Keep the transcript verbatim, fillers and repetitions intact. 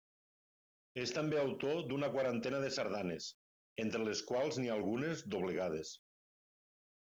És també autor d'una quarantena de sardanes, entre les quals n'hi ha algunes d'obligades.